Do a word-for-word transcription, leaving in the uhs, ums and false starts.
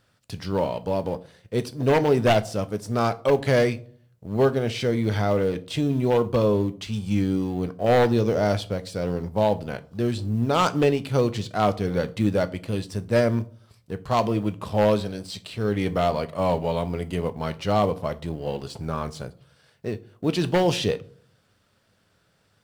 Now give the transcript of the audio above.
to draw, blah, blah. It's normally that stuff. It's not, okay, we're going to show you how to tune your bow to you and all the other aspects that are involved in that. There's not many coaches out there that do that, because to them, it probably would cause an insecurity about like, oh, well, I'm going to give up my job if I do all this nonsense, it, which is bullshit.